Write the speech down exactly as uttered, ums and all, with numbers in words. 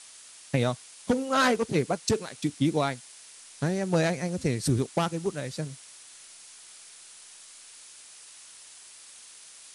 Thấy không? Không ai có thể bắt chước lại chữ ký của anh. Đấy, em mời anh anh có thể sử dụng qua cái bút này xem.